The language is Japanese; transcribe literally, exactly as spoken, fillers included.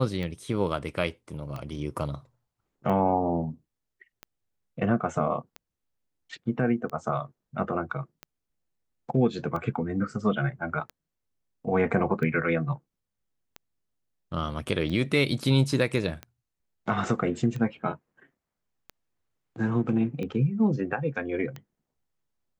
個人より規模がでかいっていうのが理由かな。ああ。え、なんかさ、しきたりとかさ、あとなんか、工事とか結構めんどくさそうじゃない？なんか、公のこといろいろやんの。ああ、まあけど言うて一日だけじゃん。ああ、そっか、一日だけか。なるほどね。え、芸能人誰かによるよね。